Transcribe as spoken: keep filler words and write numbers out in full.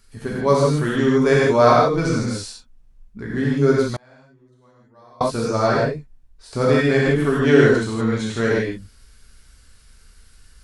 If it wasn't for you, they'd go out of business. The green goods man who was going to rob, says I, studied maybe for years to win his trade.